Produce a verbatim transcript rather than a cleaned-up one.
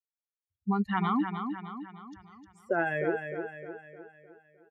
Montana. Montana. So, so, so, so, so.